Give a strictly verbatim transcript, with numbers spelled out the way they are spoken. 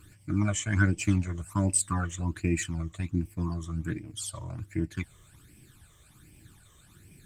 I'm going to show you how to change your default storage location when taking photos and videos. So if you're taking